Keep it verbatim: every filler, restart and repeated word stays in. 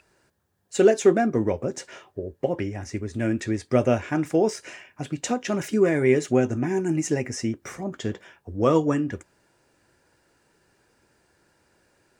So let's remember Robert, or Bobby as he was known to his brother Handforth, as we touch on a few areas where the man and his legacy prompted a whirlwind of